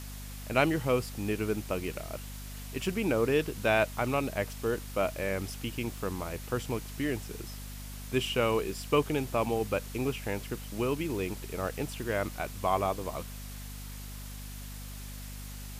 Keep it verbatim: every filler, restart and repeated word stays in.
and I'm your host, Nirvin Thagirar. It should be noted that I'm not an expert, but am speaking from my personal experiences. This show is spoken in Tamil, but English transcripts will be linked in our Instagram at Valadavag.